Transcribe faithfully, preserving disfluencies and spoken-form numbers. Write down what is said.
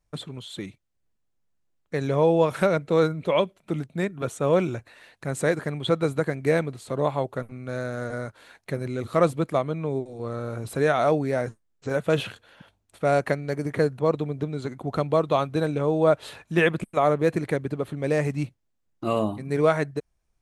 ناس ونصين. اللي هو انتوا انتوا عبتوا انتوا الاثنين، بس هقول لك. كان سعيد، كان المسدس ده كان جامد الصراحه، وكان آه، كان ال- الخرز بيطلع منه آه، سريع قوي يعني، سريع فشخ. فكان دي كانت برضو من ضمن الذك- وكان برضو عندنا اللي هو لعبه العربيات اللي كانت بتبقى في الملاهي دي. اه. ان الواحد